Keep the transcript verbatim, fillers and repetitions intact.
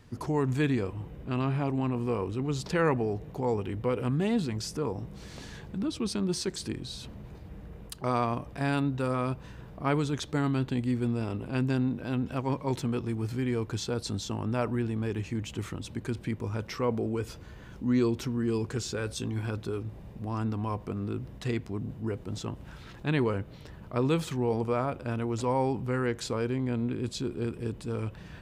record video, and I had one of those. It was terrible quality, but amazing still. And this was in the sixties. Uh, and uh, I was experimenting even then, and then and ultimately with video cassettes and so on. That really made a huge difference because people had trouble with reel-to-reel cassettes, and you had to wind them up, and the tape would rip and so on. Anyway, I lived through all of that, and it was all very exciting, and it's it. it uh,